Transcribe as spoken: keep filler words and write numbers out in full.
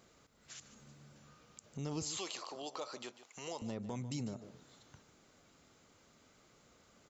На высоких каблуках идет модная бомбина.